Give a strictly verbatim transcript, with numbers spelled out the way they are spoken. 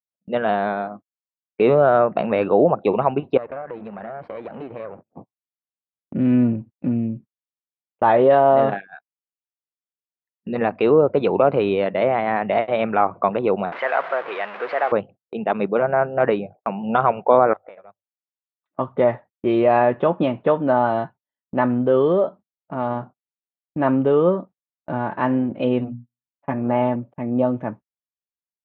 Nên là, kiểu, ơ, bạn bè rủ mặc dù nó hông biết chơi cái đó đi nhưng mà nó sẽ vẫn đi theo. Ừm, ừm. Tại, Nên ơ là nên là, kiểu, cái vụ đó thì, à, để, a, để em lo, còn cái vụ mà setup á thì anh cứ setup đi, yên tâm vì bữa đó nó nó đi, hông nó hông có lòi kèo đâu. Ô kê, vậy, à, chốt nha, chốt, ơ, năm đứa, ờ, năm đứa, ờ, anh, em, thằng Nam, thằng Nhân, thằng